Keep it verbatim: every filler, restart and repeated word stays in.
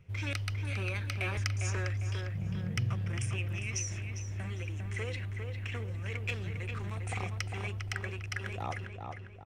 Appelsinjuice, en liter, kroner elleve komma tretti. Ja, ja, ja.